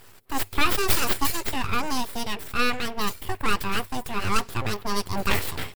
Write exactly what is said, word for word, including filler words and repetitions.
His presence as Senator only is due to paramagnetic two quadrilaterals through an electromagnetic induction.